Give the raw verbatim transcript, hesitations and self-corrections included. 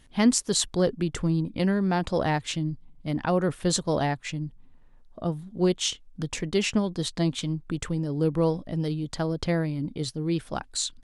Hence the split between inner mental action and outer physical action, of which the traditional distinction between the liberal and the utilitarian is the reflex.